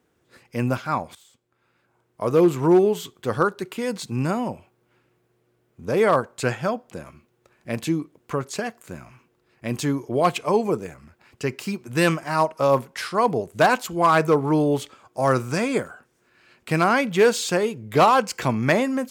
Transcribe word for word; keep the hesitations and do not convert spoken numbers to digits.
in the house. Are those rules to hurt the kids? No. They are to help them and to protect them and to watch over them, to keep them out of trouble. That's why the rules are there. Can I just say God's commandments